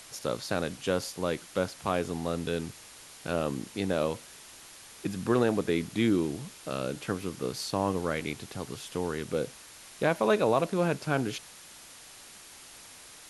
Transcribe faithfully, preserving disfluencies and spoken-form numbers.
stuff sounded just like Best Pies in London. Um, you know, it's brilliant what they do uh, in terms of the songwriting to tell the story. But yeah, I felt like a lot of people had time to sh